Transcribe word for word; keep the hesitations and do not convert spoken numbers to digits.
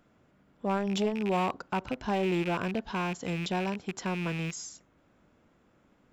Waringin Walk, Upper Paya Lebar Underpass and Jalan Hitam Manis.